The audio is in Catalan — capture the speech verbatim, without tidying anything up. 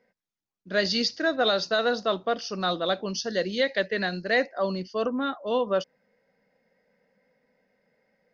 Registre de les dades del personal de la Conselleria que tenen dret a uniforme o vestit.